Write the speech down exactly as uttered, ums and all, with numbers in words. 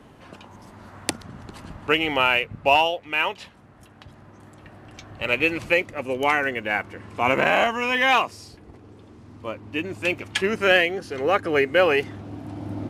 bringing my ball mount, and I didn't think of the wiring adapter. Thought of everything else, but didn't think of two things, and luckily Billy